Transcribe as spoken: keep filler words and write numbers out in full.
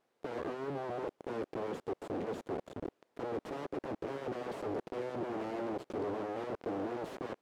or animal characteristics and distance. From the tropical paradise of the Caribbean Islands to the romantic and windswept